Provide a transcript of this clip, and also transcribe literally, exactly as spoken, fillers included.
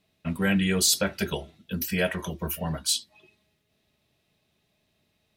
grandiose spectacle in theatrical performance.